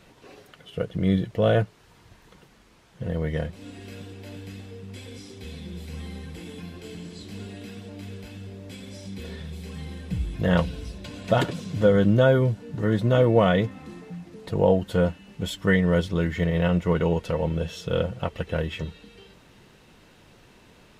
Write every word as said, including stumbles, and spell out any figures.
Straight to music player. There we go. Now, that there are no there is no way to alter the screen resolution in Android Auto on this uh, application.